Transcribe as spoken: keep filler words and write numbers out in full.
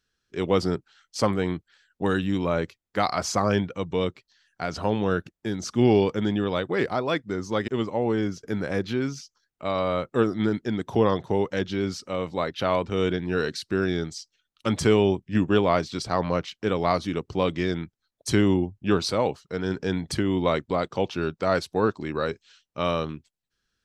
It wasn't something where you like got assigned a book as homework in school and then you were like, wait, I like this. Like it was always in the edges, uh, or in the, in the quote unquote edges of like childhood and your experience, until you realize just how much it allows you to plug in to yourself and in, into like Black culture diasporically, right? Um,